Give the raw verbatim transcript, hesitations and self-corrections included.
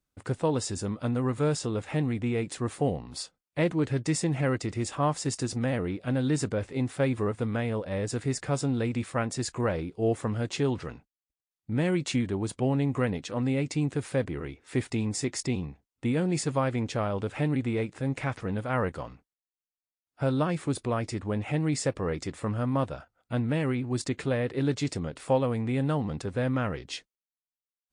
of Catholicism and the reversal of Henry the eighth's reforms, Edward had disinherited his half-sisters Mary and Elizabeth in favour of the male heirs of his cousin Lady Frances Grey or from her children. Mary Tudor was born in Greenwich on the eighteenth of February, fifteen sixteen, the only surviving child of Henry the eighth and Catherine of Aragon. Her life was blighted when Henry separated from her mother, and Mary was declared illegitimate following the annulment of their marriage.